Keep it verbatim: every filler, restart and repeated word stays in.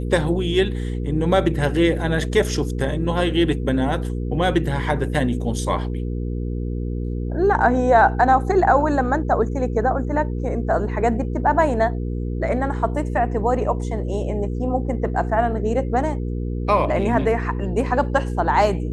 تهويل إنه ما بدها غير، أنا كيف شفتها إنه هاي غيرة بنات وما بدها حدا ثاني يكون صاحبي. لا هي انا في الاول لما انت قلت لي كده قلت لك انت الحاجات دي بتبقى باينه، لان انا حطيت في اعتباري اوبشن ايه ان في ممكن تبقى فعلا غيرة بنات، اه لان يعني دي دي حاجه بتحصل عادي.